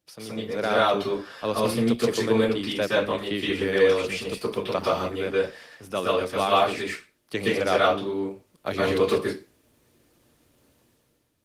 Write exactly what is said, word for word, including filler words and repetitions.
jsem mít rádu, ale vlastně mi to připomenutí v té paměti, že je lepší, než to potom tahat někde zdaleka, zvlášť když těch inzerátů a životopisů